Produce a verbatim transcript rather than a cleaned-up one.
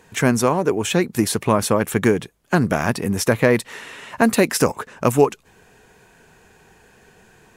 Trends are that will shape the supply side for good and bad in this decade, and take stock of what